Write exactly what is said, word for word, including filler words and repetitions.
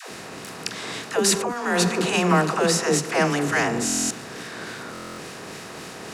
Those farmers became our closest family friends.